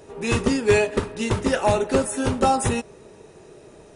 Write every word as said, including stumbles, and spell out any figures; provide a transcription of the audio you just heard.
dedi ve gitti arkasından seni